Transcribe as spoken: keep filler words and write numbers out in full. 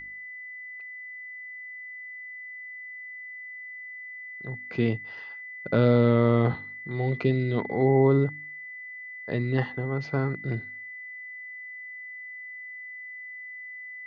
اوكي. آه ممكن نقول ان احنا مثلا